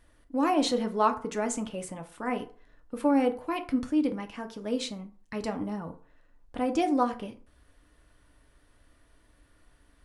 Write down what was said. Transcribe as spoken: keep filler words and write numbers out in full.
Why I should have locked the dressing case in a fright before I had quite completed my calculation, I don't know, but I did lock it.